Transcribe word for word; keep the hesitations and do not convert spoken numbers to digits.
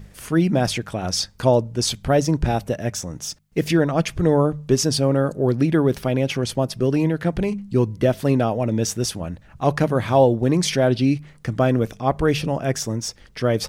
free masterclass called The Surprising Path to Excellence. If you're an entrepreneur, business owner, or leader with financial responsibility in your company, you'll definitely not want to miss this one. I'll cover how a winning strategy combined with operational excellence drives